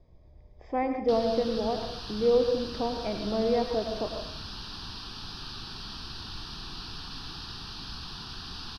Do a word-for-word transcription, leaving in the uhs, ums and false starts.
Frank Johnson Ward, Leo Hee Tong, and Maria Hertzog.